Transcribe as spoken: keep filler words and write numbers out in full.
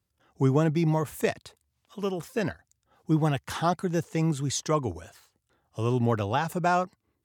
We want to be more fit, a little thinner. We want to conquer the things we struggle with, a little more to laugh about,